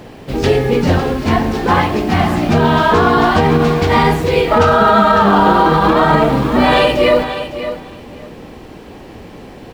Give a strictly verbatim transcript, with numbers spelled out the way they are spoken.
If you don't have to like it, pass me by, pass me by.